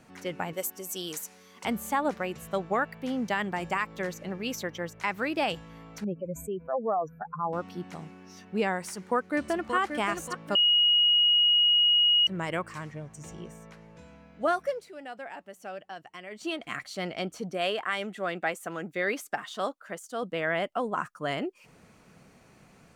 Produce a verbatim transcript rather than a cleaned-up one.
affected by this disease and celebrates the work being done by doctors and researchers every day to make it a safer world for our people. We are a support group and a podcast focused on mitochondrial disease. Welcome to another episode of Energy in Action, and today I am joined by someone very special, Crystal Barrett O'Loughlin.